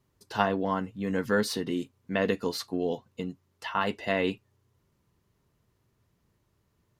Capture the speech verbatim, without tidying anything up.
Taiwan University Medical School in Taipei.